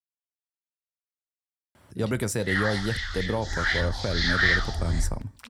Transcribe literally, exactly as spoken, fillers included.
Jag brukar säga det, jag är jättebra på att vara själv, men jag är dålig på att vara ensam.